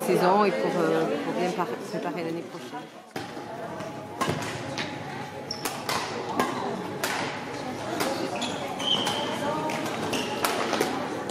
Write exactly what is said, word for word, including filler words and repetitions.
saison et pour, euh, pour bien préparer l'année prochaine.